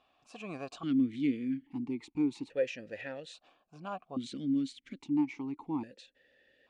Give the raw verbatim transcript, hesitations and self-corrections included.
Considering the time of year and the exposed situation of the house, the night was almost preternaturally quiet.